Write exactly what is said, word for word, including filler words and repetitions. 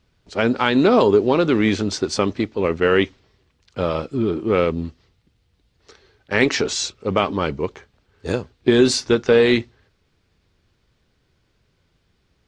And I know that one of the reasons that some people are very uh, um, anxious about my book yeah. is that they